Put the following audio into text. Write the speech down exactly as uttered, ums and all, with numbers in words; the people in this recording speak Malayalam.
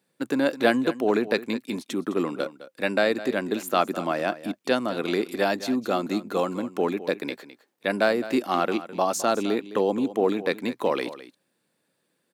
ത്തിന് രണ്ട് പോളിടെക്നിക് ഇൻസ്റ്റിറ്റ്യൂട്ടുകളുണ്ട്. രണ്ടായിരത്തി രണ്ടിൽ സ്ഥാപിതമായ ഇറ്റാനഗറിലെ രാജീവ് ഗാന്ധി ഗവൺമെന്റ് പോളിടെക്നിക്, രണ്ടായിരത്തി ആറിൽ ബാസാറിലെ ടോമി പോളിടെക്നിക് കോളേജ്.